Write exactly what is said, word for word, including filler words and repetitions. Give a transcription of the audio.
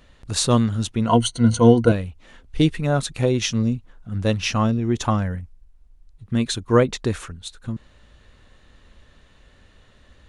The sun has been obstinate all day, peeping out occasionally and then shyly retiring. It makes a great difference to come.